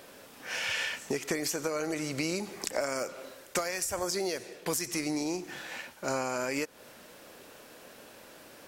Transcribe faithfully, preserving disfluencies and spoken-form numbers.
Některým se to velmi líbí. To je samozřejmě pozitivní. Je